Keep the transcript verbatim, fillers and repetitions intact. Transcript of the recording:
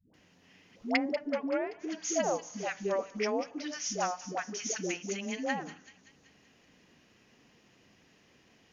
And the program itself have brought joy to the staff participating in them.